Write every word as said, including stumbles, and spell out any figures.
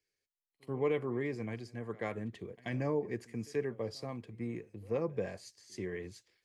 For whatever reason, I just never got into it. I know it's considered by some to be the best series